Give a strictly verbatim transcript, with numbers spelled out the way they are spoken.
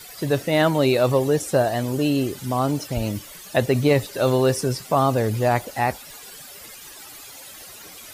to the family of Alyssa and Lee Montaigne at the gift of Alyssa's father, Jack Atkins.